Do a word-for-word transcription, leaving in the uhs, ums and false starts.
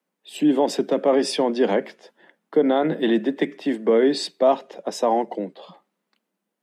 Suivant cette apparition en direct, Conan et les Detective Boys partent à sa rencontre.